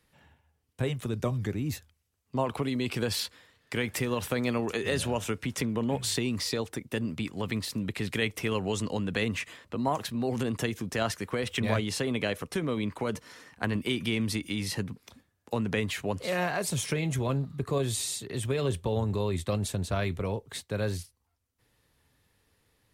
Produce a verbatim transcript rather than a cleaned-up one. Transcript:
Time for the dungarees. Mark, what do you make of this Greg Taylor thing? And it is yeah. worth repeating, we're not saying Celtic didn't beat Livingston because Greg Taylor wasn't on the bench, but Mark's more than entitled to ask the question yeah. why you sign a guy for two million quid and in eight games he's had on the bench once. Yeah, it's a strange one, because as well as Bolingoli he's done since Ibrox, there is